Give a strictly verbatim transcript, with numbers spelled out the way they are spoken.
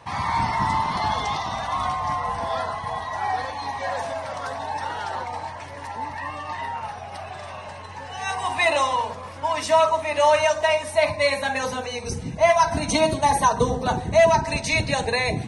O jogo virou e eu tenho certeza, meus amigos. Eu acredito nessa dupla, eu acredito em André.